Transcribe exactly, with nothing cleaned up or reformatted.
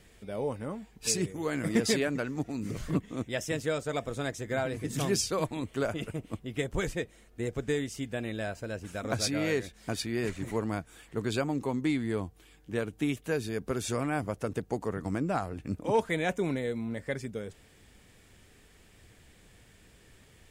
De a vos, ¿no? Sí, eh... bueno, y así anda el mundo. Y así han llegado a ser las personas execrables que son. Que son, claro. Y, y que después, de, después te visitan en la sala Citarrosa. Así es, de... así es, y forma lo que se llama un convivio de artistas y de personas bastante poco recomendables, ¿no? O generaste un, un ejército de...